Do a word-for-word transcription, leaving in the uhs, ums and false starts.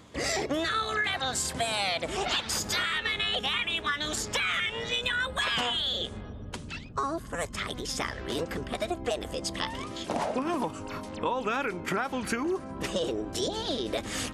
No little spared. Exterminate anyone who stands in your way. All for a tidy salary and competitive benefits package. Wow, all that and travel too? Indeed.